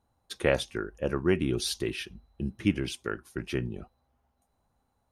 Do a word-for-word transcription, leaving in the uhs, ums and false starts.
newscaster at a radio station in Petersburg, Virginia.